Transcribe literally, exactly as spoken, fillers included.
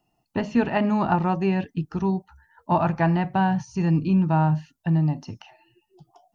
Beth yw'r enw a roddir i grŵp o organebau sydd yn un fath yn enedig?